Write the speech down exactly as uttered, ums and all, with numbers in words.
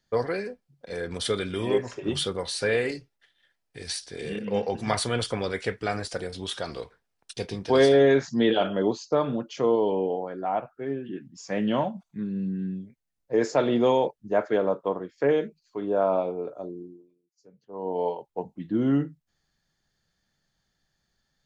Torre, el Museo del Eh, Louvre, sí. Museo d'Orsay, este, o, o Mm, más o menos como de qué plan estarías buscando, qué te interesa. Pues mira, me gusta mucho el arte y el diseño. Mm, he salido, ya fui a la Torre Eiffel, fui al, al Centro Pompidou,